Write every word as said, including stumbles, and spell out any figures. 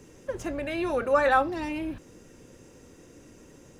ฉันไม่ได้อยู่ด้วยแล้วไง